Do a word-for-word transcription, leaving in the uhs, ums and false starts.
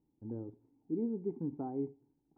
the bells. It is a decent size.